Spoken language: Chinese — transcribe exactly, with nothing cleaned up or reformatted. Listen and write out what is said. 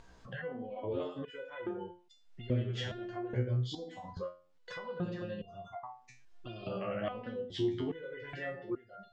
但是我我的同学他有比较有钱的，他们这边租房子，他们的条件就很好，呃，然后都有租独立的卫生间、独立的